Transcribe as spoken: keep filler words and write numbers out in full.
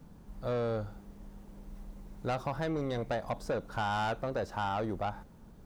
เออแล้วเขาให้มึงยังไป observe คลาสตั้งแต่เช้าอยู่ปะ